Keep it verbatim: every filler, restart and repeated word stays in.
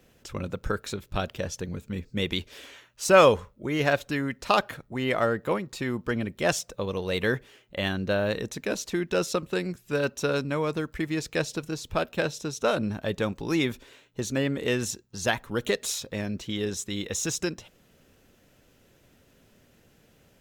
It's one of the perks of podcasting with me, maybe. So we have to talk. We are going to bring in a guest a little later, and uh, it's a guest who does something that uh, no other previous guest of this podcast has done, I don't believe. His name is Zach Ricketts, and he is the assistant